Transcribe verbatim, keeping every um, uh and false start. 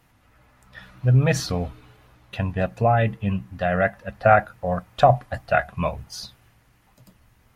The missile can be applied in direct attack or top attack modes.